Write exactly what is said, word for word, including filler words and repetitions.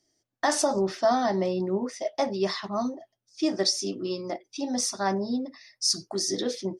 Asaḍuf-a amaynut ad yeḥrem tiḍersiwin timasɣanin seg uzref n